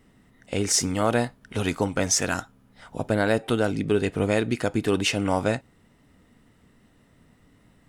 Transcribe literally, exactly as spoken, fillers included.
e il Signore lo ricompenserà. Ho appena letto dal libro dei Proverbi, capitolo diciannove,